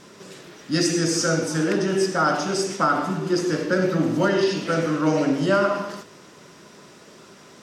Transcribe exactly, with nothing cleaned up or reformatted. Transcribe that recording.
este să înțelegeți că acest partid este pentru voi și pentru România